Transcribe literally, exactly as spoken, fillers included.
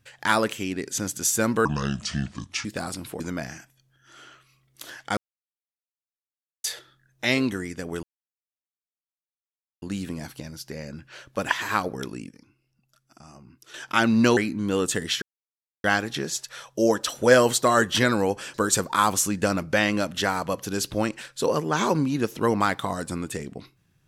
allocated since December nineteenth of two thousand four. The math. I'm angry that we're leaving Afghanistan, but how we're leaving. Um, I'm no great military strategist or twelve-star general. Experts have obviously done a bang-up job up to this point, so allow me to throw my cards on the table.